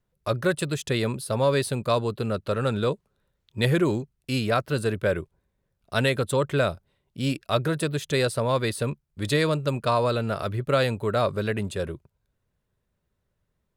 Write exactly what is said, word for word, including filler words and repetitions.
అగ్రచతుష్టయం సమావేశం కాబోతున్న తరుణంలో నెహ్రూ ఈ యాత్ర జరిపారు. అనేక చోట్ల ఈ అగ్రచతుష్టయ సమావేశం విజయవంతం కావాలన్న అభిప్రాయం కూడా వెల్లడించారు.